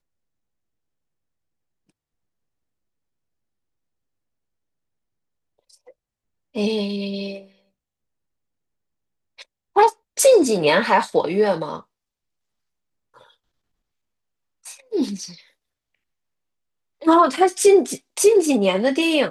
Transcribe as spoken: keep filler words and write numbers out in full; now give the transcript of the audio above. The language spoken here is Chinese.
诶，它近几年还活跃吗？近几，然后它近几近几年的电影